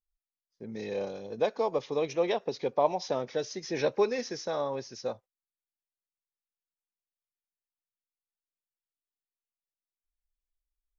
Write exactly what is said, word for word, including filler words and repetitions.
Mais euh, d'accord, bah faudrait que je le regarde parce qu'apparemment c'est un classique, c'est japonais, c'est ça, hein, ouais, c'est ça.